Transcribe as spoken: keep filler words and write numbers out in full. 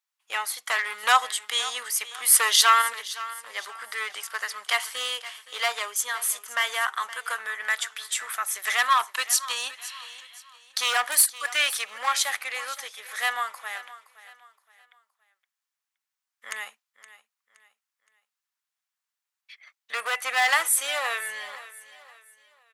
Et ensuite, tu as le nord du pays où c'est plus jungle, il y a beaucoup de, d'exploitation de café. Et là, il y a aussi un site Maya, un peu comme le Machu Picchu. Enfin, c'est vraiment un petit pays qui est un peu sous-coté et qui est moins cher que les autres et qui est vraiment incroyable. Ouais. Le Guatemala, c'est... Euh,